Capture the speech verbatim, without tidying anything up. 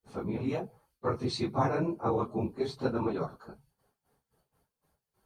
família participaren en la conquesta de Mallorca.